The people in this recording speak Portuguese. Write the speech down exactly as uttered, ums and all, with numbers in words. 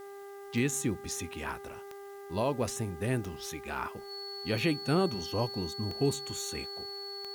disse o psiquiatra, logo acendendo um cigarro e ajeitando os óculos no rosto seco.